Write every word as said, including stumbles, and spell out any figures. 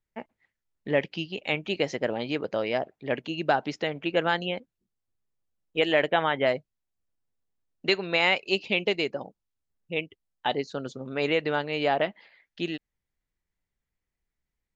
लड़की की एंट्री कैसे करवाएं, ये बताओ यार। लड़की की वापिस तो एंट्री करवानी है, या लड़का वहां जाए। देखो मैं एक हिंट देता हूँ, हिंट। अरे सुनो सुनो, मेरे दिमाग में ये आ रहा है कि